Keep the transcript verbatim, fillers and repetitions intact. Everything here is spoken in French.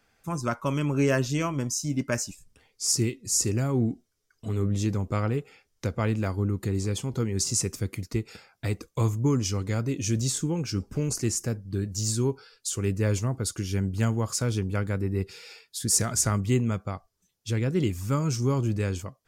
défense va quand même réagir même s'il est passif. C'est, c'est là où on est obligé d'en parler. Tu as parlé de la relocalisation, Tom, il y a aussi cette faculté à être off-ball. Je regardais, je dis souvent que je ponce les stats de d'I S O sur les D H vingt parce que j'aime bien voir ça, j'aime bien regarder des... C'est un, c'est un biais de ma part. J'ai regardé les vingt joueurs du D H vingt.